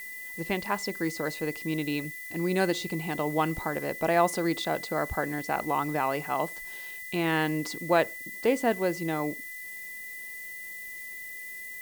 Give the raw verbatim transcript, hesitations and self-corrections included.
is a fantastic resource for the community, and we know that she can handle one part of it. But I also reached out to our partners at Long Valley Health, and what they said was, you know,